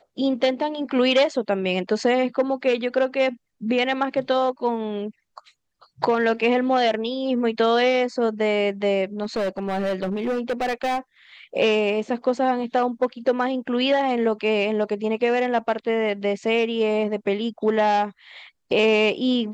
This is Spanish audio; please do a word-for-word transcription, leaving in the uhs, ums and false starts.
intentan incluir eso también. Entonces es como que yo creo que viene más que todo con, con lo que es el modernismo y todo eso, de, de no sé, como desde el dos mil veinte para acá, eh, esas cosas han estado un poquito más incluidas en lo que, en lo que tiene que ver en la parte de, de series, de películas, eh, y